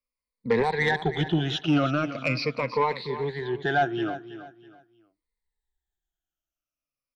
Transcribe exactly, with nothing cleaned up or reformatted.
Belarriak ukitu dizkionak haizetakoak irudi dutela dio.